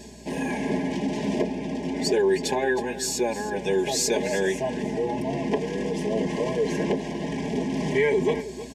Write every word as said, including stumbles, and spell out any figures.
There's their retirement center and their seminary. Yeah, look.